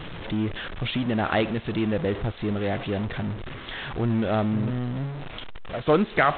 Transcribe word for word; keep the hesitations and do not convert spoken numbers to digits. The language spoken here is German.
die verschiedenen Ereignisse, die in der Welt passieren, reagieren kann. Und ähm, mhm. sonst gab